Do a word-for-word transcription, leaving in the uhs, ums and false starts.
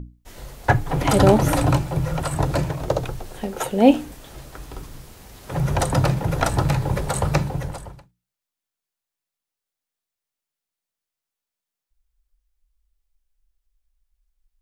head off, hopefully.